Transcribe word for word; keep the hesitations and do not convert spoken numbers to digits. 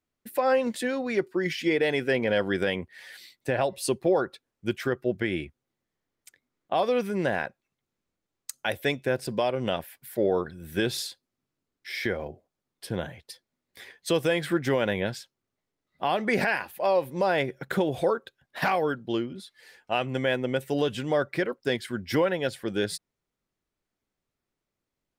fine too. We appreciate anything and everything to help support the Triple B. Other than that, I think that's about enough for this show tonight. So thanks for joining us. On behalf of my cohort, Howard Blues, I'm the man, the myth, the legend, Mark Kidder. Thanks for joining us for this.